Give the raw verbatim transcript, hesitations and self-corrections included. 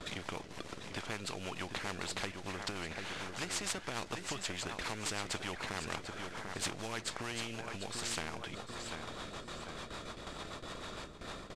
You've got, depends on what your camera is capable of doing. This is about the footage that comes out of your camera. Is it widescreen, and what's the sound?